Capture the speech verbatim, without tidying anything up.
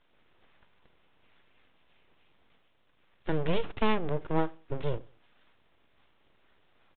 Английская буква Г.